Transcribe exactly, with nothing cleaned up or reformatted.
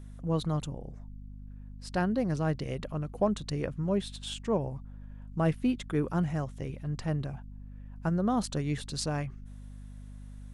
was not all. Standing as I did on a quantity of moist straw, my feet grew unhealthy and tender, and the master used to say,